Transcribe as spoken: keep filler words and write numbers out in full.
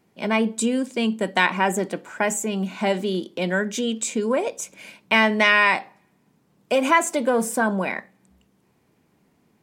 And I do think that that has a depressing, heavy energy to it, and that it has to go somewhere.